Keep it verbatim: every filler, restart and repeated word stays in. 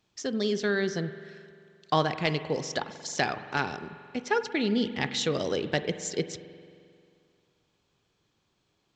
and lasers and all that kind of cool stuff. So um, it sounds pretty neat, actually, but it's it's